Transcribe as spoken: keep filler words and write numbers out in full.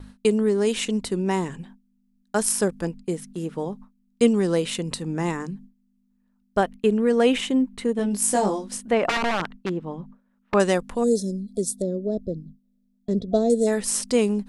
in relation to man. A serpent is evil in relation to man, but in relation to themselves they are not evil, for their poison is their weapon, and by their sting